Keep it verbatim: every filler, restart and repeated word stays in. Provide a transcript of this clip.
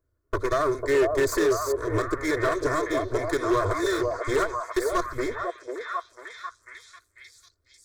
पकड़ा, उनके केसेस मंतकी अंजाम जहां भी मुमकिन हुआ हमने किया। इस वक्त भी